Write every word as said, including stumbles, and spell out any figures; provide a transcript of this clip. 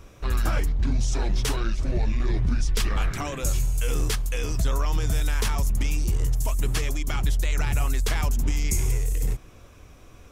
Do something strange for a little piece of change. I told her, ooh, ooh, Jerome is in the house, bitch. Fuck the bed, we bout to stay right on this couch, bitch.